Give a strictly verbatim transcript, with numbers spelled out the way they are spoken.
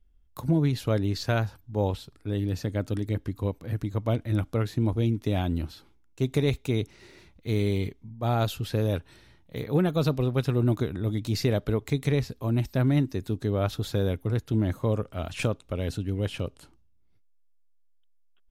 ¿Cómo visualizás vos la Iglesia Católica Episcopal en los próximos veinte años? ¿Qué crees que eh, va a suceder? Eh, una cosa, por supuesto, lo, que, lo que quisiera, pero ¿qué crees honestamente tú que va a suceder? ¿Cuál es tu mejor uh, shot para eso, your best shot?